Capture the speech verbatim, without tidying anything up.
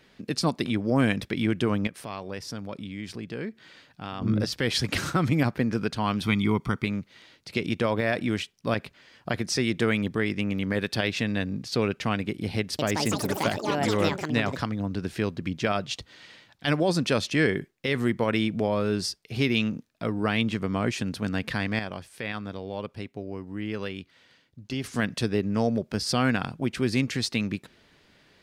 It's not that you weren't, but you were doing it far less than what you usually do, um, mm. especially coming up into the times when you were prepping to get your dog out. You were like, I could see you doing your breathing and your meditation and sort of trying to get your headspace into the fact that you were now coming onto the field to be judged. And it wasn't just you. Everybody was hitting a range of emotions when they came out. I found that a lot of people were really different to their normal persona, which was interesting because